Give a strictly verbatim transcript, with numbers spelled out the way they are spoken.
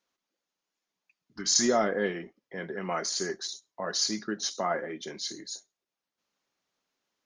The C I A and M I six are secret spy agencies.